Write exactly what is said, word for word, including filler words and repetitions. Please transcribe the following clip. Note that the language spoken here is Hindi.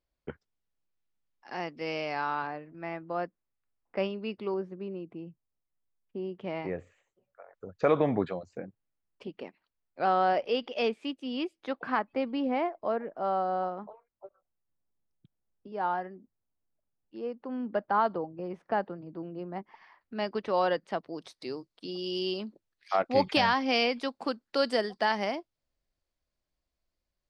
अरे यार मैं बहुत कहीं भी क्लोज भी नहीं थी। ठीक है। यस। तो चलो तुम पूछो मुझसे। ठीक है। अ, एक ऐसी चीज जो खाते भी है और आ, यार ये तुम बता दोगे, इसका तो नहीं दूंगी मैं। मैं कुछ और अच्छा पूछती हूँ कि हाँ वो ठीक है। क्या है जो खुद तो जलता है